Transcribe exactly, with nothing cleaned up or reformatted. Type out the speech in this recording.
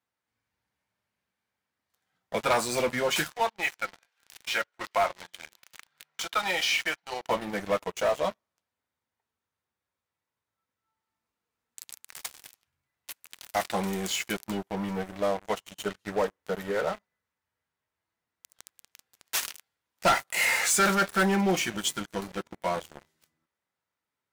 Od razu zrobiło się chłodniej w ten ciepły, parny dzień. Czy to nie jest świetny upominek dla kociarza? A to nie jest świetny upominek dla właścicielki White Terriera? Tak, serwetka nie musi być tylko z dekupażu.